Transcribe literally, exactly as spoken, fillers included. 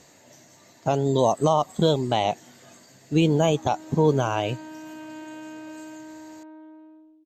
ตำรวจนอกเครื่องแบบวิ่งไล่จับผู้ร้าย